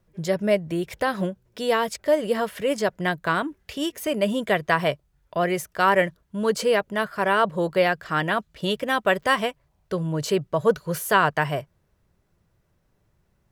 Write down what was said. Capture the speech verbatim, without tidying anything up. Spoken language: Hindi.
जब मैं देखता हूँ कि आजकल यह फ्रिज अपना काम ठीक से नहीं करता है और इस कारण मुझे अपना खराब हो गया खाना फेंकना पड़ता है तो मुझे बहुत गुस्सा आता है।